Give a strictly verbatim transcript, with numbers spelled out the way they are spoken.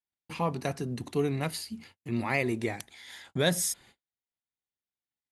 بتاعت الدكتور النفسي المعالج يعني. بس